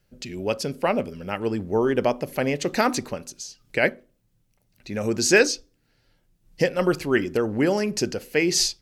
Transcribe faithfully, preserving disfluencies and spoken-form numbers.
do what's in front of them. They're not really worried about the financial consequences, okay? Do you know who this is? Hint number three, they're willing to deface